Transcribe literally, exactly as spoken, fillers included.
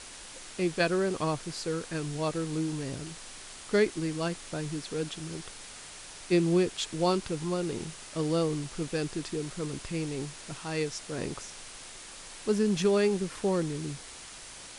a veteran officer and Waterloo man, greatly liked by his regiment, in which want of money alone prevented him from attaining the highest ranks, was enjoying the forenoon